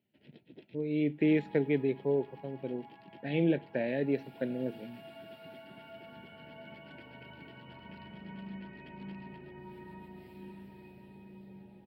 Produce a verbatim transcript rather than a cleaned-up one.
कोई तेज करके देखो, खत्म करो। टाइम लगता है यार ये सब करने में। सही